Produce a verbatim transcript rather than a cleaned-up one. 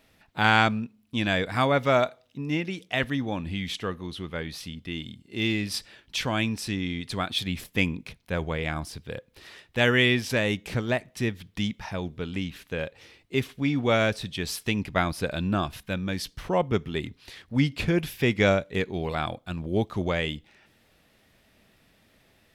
Um, you know, however, nearly everyone who struggles with O C D is trying to, to actually think their way out of it. There is a collective, deep-held belief that if we were to just think about it enough, then most probably we could figure it all out and walk away